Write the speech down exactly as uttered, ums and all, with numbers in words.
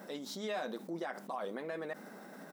ไอ้เหี้ยเดี๋ยวกูอยากต่อยแม่งได้ไหมเนี่ย